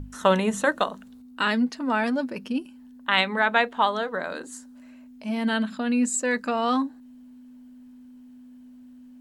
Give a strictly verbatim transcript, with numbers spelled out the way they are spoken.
Choni Circle. I'm Tamar Levicki. I'm Rabbi Paula Rose. And on Choni Circle...